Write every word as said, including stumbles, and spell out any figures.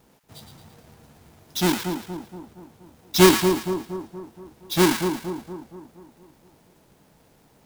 two, two, two.